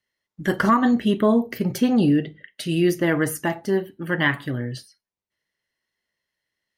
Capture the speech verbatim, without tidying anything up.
The common people continued to use their respective vernaculars.